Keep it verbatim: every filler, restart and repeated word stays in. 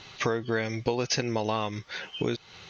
program Bulletin Malam was